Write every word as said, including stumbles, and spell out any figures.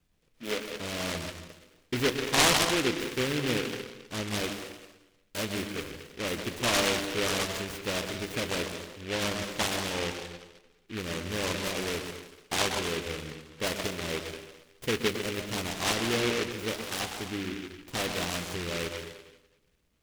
Yeah. Um, is it possible to clean it on like everything, like guitars, drums, and stuff, and just have like one final, you know, neural network algorithm that can like take in any kind of audio, or does it have to be tied down to like